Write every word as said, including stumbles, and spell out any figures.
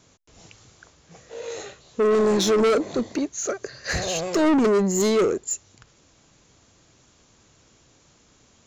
У меня жена тупица. Что мне делать?